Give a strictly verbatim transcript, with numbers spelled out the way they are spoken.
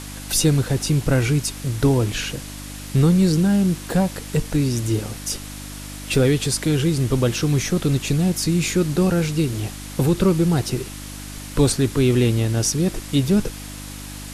Все мы хотим прожить дольше, но не знаем, как это сделать. Человеческая жизнь, по большому счету, начинается еще до рождения, в утробе матери. После появления на свет идет